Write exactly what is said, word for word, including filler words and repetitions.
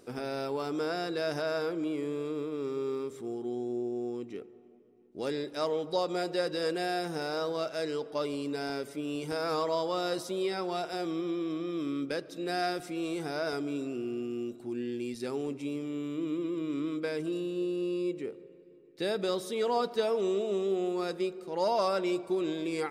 وما لها من فروج والأرض مددناها وألقينا فيها رواسي وأنبتنا فيها من كل زوج بهيج تبصرة وذكرى لكل